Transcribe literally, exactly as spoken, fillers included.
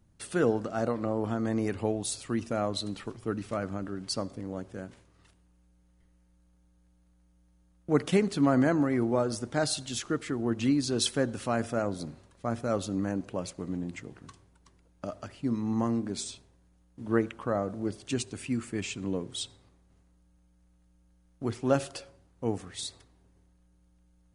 filled. I don't know how many it holds, three thousand, thirty-five hundred, something like that. What came to my memory was the passage of Scripture where Jesus fed the five thousand, five thousand men plus women and children. A, a humongous, great crowd with just a few fish and loaves, with leftovers.